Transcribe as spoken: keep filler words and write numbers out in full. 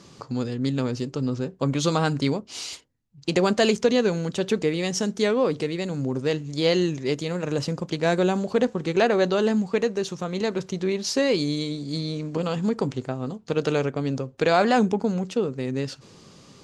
como del mil novecientos, no sé, o incluso más antigua. Y te cuenta la historia de un muchacho que vive en Santiago y que vive en un burdel. Y él eh, tiene una relación complicada con las mujeres porque, claro, ve a todas las mujeres de su familia prostituirse y, y, bueno, es muy complicado, ¿no? Pero te lo recomiendo. Pero habla un poco mucho de, de eso.